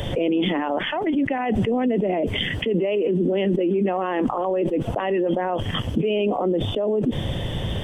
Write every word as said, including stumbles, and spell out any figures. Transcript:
Anyhow, how are you guys doing today? Today is Wednesday. You know, I am always excited about being on the show with